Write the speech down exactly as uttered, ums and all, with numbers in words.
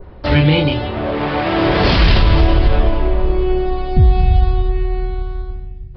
remaining.